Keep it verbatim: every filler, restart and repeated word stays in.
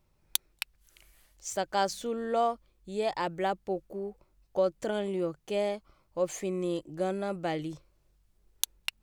Sakasul lo ye abla poku kotran liokɛ hɔfini gana bali.